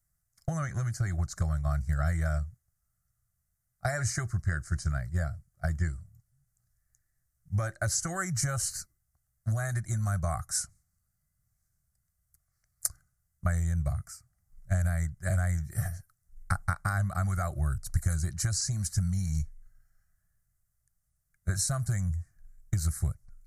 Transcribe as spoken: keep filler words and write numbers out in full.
Well, let me, let me tell you what's going on here. I, uh, I have a show prepared for tonight. Yeah, I do. But a story just landed in my box. My inbox. And I, and I, I, I'm, I'm without words because it just seems to me that something is afoot.